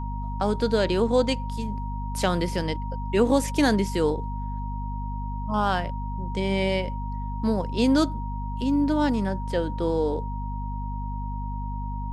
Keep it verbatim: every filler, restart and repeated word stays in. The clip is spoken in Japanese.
アウトドア両方できちゃうんですよね。両方好きなんですよ。はい。で、もうインド、インドアになっちゃうと、